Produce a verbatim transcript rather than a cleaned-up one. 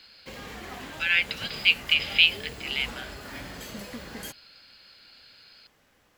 But I do think they face a dilemma.